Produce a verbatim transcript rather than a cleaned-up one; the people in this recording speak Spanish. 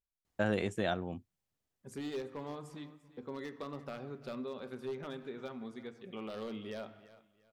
de ese álbum. Sí, es como si, es como que cuando estás escuchando específicamente esa música así a lo largo del día,